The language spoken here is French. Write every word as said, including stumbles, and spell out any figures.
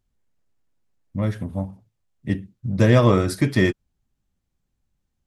Ouais, je comprends. Et d'ailleurs, euh, est-ce que t'es